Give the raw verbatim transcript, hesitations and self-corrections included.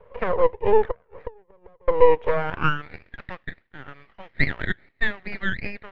cat with Angel. This is another major um, focus um, wholesaler. So we were able